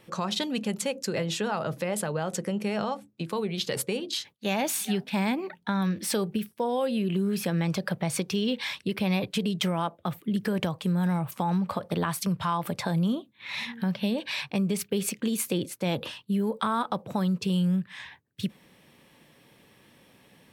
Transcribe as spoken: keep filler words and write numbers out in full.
caution we can take to ensure our affairs are well taken care of before we reach that stage? Yes, yeah. you can. Um, so before you lose your mental capacity, you can actually drop a legal document or a form called the lasting power of attorney. Mm-hmm. Okay. And this basically states that you are appointing people